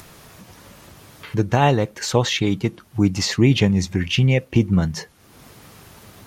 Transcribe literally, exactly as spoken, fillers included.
The dialect associated with this region is Virginia Piedmont.